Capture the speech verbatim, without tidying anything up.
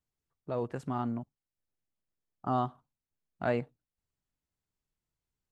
لو تسمع عنه. اه. ايوه.